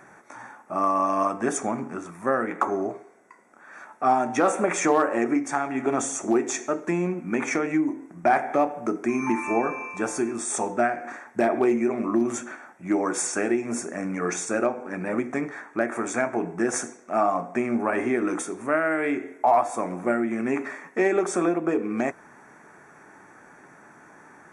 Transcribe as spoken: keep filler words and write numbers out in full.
Uh, this one is very cool. Uh, just make sure every time you're gonna switch a theme, make sure you backed up the theme before, just so, so that that way you don't lose your settings and your setup and everything. Like for example, this uh, theme right here looks very awesome, very unique. It looks a little bit meh.